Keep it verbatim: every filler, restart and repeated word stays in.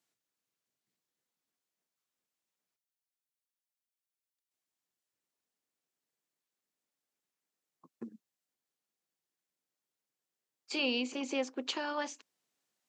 Sí, sí, sí, he escuchado esto.